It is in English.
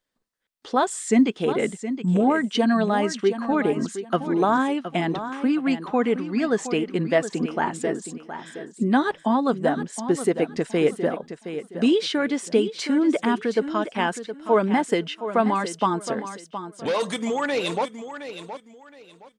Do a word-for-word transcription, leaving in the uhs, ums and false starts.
Plus syndicated, Plus syndicated more generalized more recordings, generalized recordings of live of and pre-recorded real estate investing classes, investing classes, not all of them specific, of them to, Fayetteville. to Fayetteville. Be sure to stay Be tuned, sure to after, tuned the podcast after the podcast for a message, for a from, message our from our sponsors. Well, good morning. Well, good morning. Good morning.